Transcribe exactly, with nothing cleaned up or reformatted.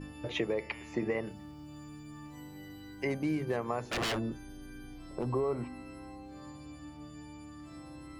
هاتشباك سيدان إبيزا مثلا جولف